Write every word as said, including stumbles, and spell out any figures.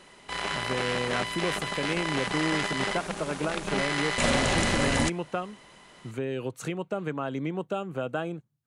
ואפילו השחקנים ידעו שמתחת הרגליים שלהם יש אנשים שמעניינים אותם ורוצחים אותם ומעלימים אותם, ועדיין